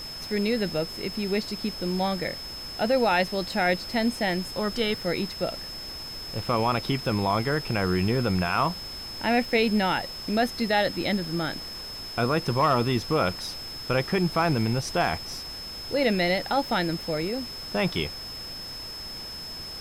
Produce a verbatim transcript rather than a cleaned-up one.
to renew the books if you wish to keep them longer. Otherwise, we'll charge ten cents or a day for each book. If I want to keep them longer, can I renew them now? I'm afraid not. You must do that at the end of the month. I'd like to borrow these books, but I couldn't find them in the stacks. Wait a minute, I'll find them for you. Thank you.